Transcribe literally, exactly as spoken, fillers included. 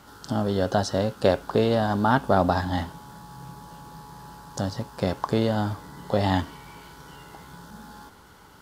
À, bây giờ ta sẽ kẹp cái mát vào bàn hàng. Ta sẽ kẹp cái uh, quầy hàng.